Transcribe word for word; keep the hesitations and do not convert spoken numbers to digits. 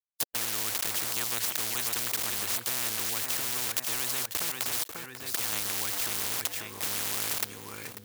Lord, that you give us your wisdom to understand what you, Lord. There is a purpose behind what you, Lord, in your word, in your word.